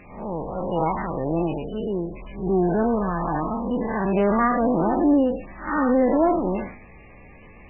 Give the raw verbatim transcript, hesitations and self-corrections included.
โอ้ว้าวนี่ดีมากเลยอ่านเยอะมากเลยนะมีอ่านเยอะเลย